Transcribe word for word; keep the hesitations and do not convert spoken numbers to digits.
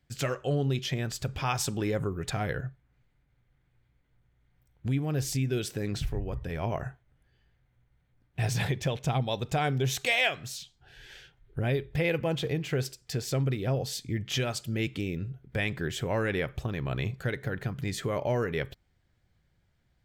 It's our only chance to possibly ever retire. We want to see those things for what they are. As I tell Tom all the time, they're scams, right? Paying a bunch of interest to somebody else. You're just making bankers who already have plenty of money, credit card companies who already have